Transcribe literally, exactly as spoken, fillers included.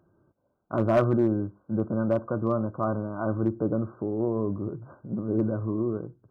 as árvores, dependendo da época do ano, é claro, né? A árvore pegando fogo no meio da rua.